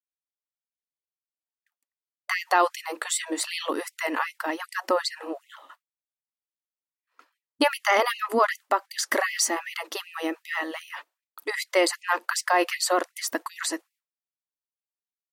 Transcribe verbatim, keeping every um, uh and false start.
Tämä tautinen kysymys lillui yhteen aikaan joka toisen huulella. Ja mitä enemmän vuodet pakkas krääsää meidän kimmojen päälle ja yhteisöt nakkas kaiken sorttista korset.